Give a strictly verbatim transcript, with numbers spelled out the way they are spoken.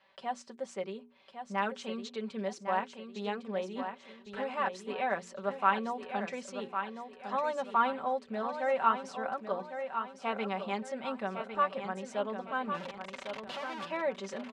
cast of the city, now changed into Miss Black, the young lady, perhaps the heiress of a fine old country seat, calling a fine old military officer uncle, having a handsome income of pocket money settled upon me, carriages and